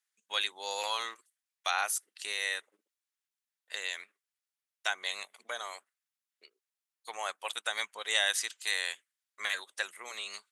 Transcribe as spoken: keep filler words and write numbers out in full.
voleibol, básquet, em, también, bueno, como deporte también podría decir que me gusta el running,